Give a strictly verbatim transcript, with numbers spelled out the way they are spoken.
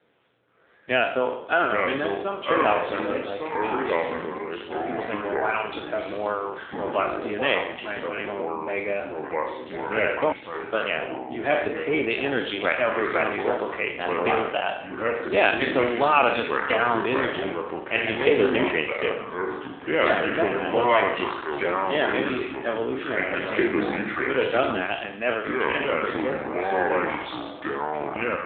Yeah. So, I don't know, I mean, there's some trade-offs in it, like, people think, well, why don't we just have more robust D N A, right, you know, omega, yeah, but yeah, you have to pay the energy right. every time you replicate, and deal with that. Yeah, it's a lot of just downed energy, and you pay the nutrients too. Yeah, yeah, exactly. A lot of just down. Yeah, maybe evolutionary would have done that and never. Yeah,